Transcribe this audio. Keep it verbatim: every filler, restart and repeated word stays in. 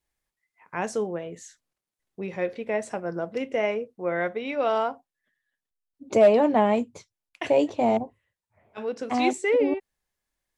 as always, we hope you guys have a lovely day wherever you are. Day or night. Take care. And we'll talk to you soon.